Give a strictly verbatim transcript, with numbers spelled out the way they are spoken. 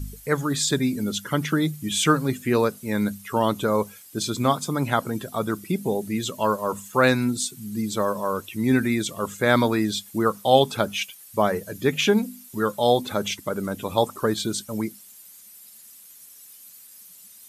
every city in this country. You certainly feel it in Toronto. This is not something happening to other people. These are our friends. These are our communities, our families. We are all touched by addiction. We are all touched by the mental health crisis, and we